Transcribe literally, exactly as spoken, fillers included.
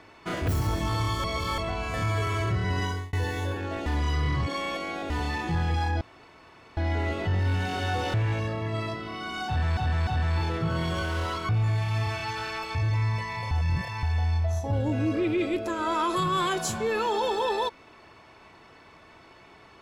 红雨大秋